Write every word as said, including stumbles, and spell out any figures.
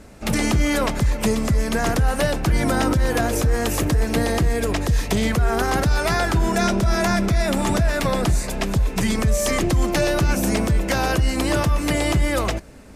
Que llenará de primaveras este enero y bajará la luna para que juguemos. Dime si tú te vas, dime cariño mío.